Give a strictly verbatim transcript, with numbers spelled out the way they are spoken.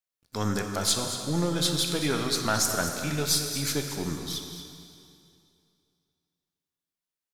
donde pasó uno de sus periodos más tranquilos y fecundos.